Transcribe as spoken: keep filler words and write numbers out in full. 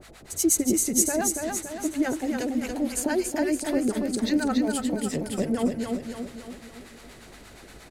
Si c'est nécessaire, ou bien elle donne des conseils avec toi. Généralement, je pense que c'est toi.